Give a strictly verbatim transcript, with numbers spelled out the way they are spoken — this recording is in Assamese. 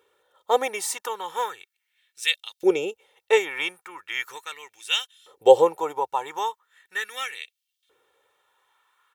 আমি নিশ্চিত নহয় যে আপুনি এই ঋণটোৰ দীৰ্ঘকালৰ বোজা বহন কৰিব পাৰিব নে নোৱাৰে।